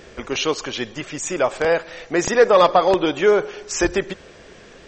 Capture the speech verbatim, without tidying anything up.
quelque chose que j'ai difficile à faire, mais il est dans la parole de Dieu, cet épisode